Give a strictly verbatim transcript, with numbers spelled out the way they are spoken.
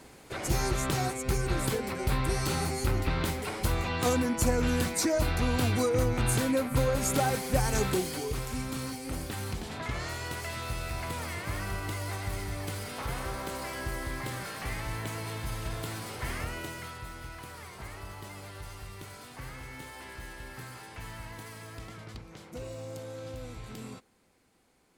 Unintelligible words in a voice like that of a Wookiee.